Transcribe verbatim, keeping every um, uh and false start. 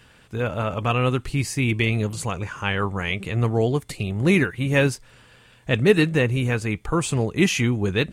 uh, about another P C being of a slightly higher rank in the role of team leader. He has admitted that he has a personal issue with it,